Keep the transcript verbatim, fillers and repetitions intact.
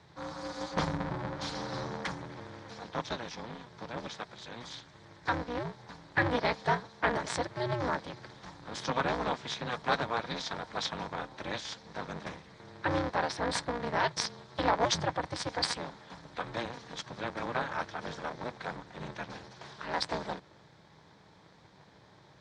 Tots ara junt podeu estar presents. En viu, en directe, en el Cercle Enigmàtic. Ens trobareu a l'oficina Pla de Barris a la plaça Nova tres del Vendrell. Amb interessants convidats i la vostra participació. També ens podreu veure a través de la webcam en internet. A les deu del